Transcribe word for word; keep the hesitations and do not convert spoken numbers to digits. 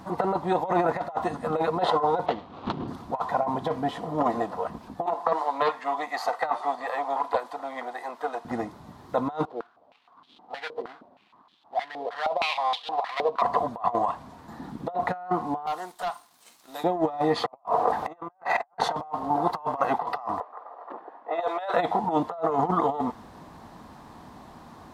inta la kuyo qoriga ka qaatay meesha looga tagay waa karaamo jab meesha ugu weyneed waa oo dhan oo meel joogay ee sarkaalkoodii ayagoo hurda inta loo yimaaday inta la dilay dhammaantood laga tagay yani waxyaabaha in wax laga barto u baahan waa dalkan maalinta laga waayo shabaab iyo meel shabaab lagu tababar ay ku taalo iyo meel ay ku dhuntaan oo hul oo